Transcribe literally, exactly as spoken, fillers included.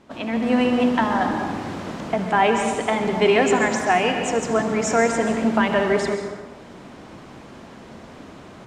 Interviewing uh, advice and videos on our site, so it's one resource and you can find other resources.